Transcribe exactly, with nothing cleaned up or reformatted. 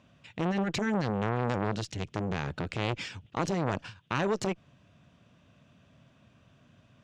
and then return them, knowing that we'll just take them back, okay? I'll tell you what, I will take